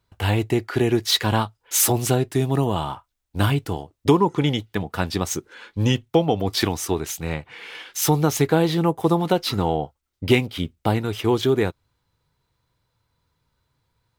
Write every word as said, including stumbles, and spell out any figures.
与えてくれる力、存在というものはないと、どの国に行っても感じます。日本ももちろんそうですね。そんな世界中の子供たちの元気いっぱいの表情であ